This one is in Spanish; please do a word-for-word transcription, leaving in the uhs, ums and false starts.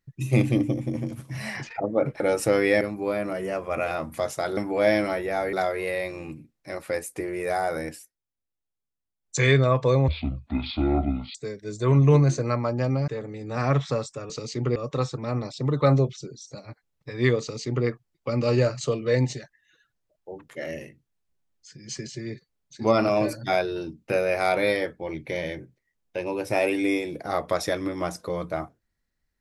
Ah, pero pero eso bien bueno allá para pasarlo bueno allá, la bien en festividades. Sí, no, podemos este, desde un lunes en la mañana terminar pues, hasta, o sea, siempre la otra semana, siempre y cuando, pues, está, te digo, o sea, siempre y cuando haya solvencia. Ok. Sí, sí, sí, sí, no, Bueno, acá. Oscar, te dejaré porque tengo que salir a pasear mi mascota.